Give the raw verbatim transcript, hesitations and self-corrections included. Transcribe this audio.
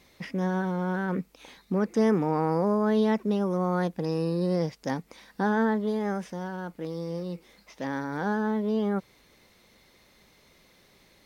Будто мой отмелой приставился, приставил.